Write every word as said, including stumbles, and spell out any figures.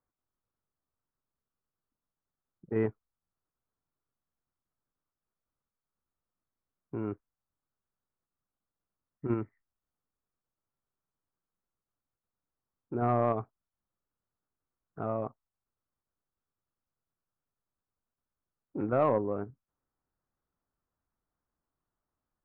ايه. مم. مم. اه. اه. لا والله.